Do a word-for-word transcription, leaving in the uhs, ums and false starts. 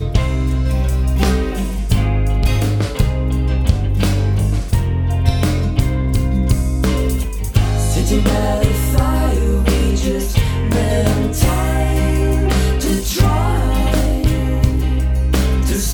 Sitting by the fire, we just met on time to try